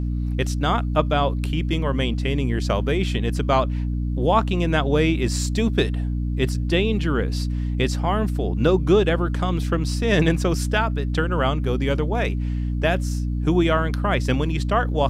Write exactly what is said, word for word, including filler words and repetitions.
It's not about keeping or maintaining your salvation. It's about walking in that way is stupid. It's dangerous. It's harmful. No good ever comes from sin. And so stop it, turn around, go the other way. That's who we are in Christ. And when you start walking